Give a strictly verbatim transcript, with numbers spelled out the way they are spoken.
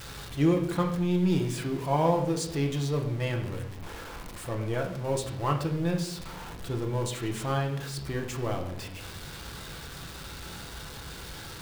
You accompany me through all the stages of manhood, from the utmost wantonness to the most refined spirituality.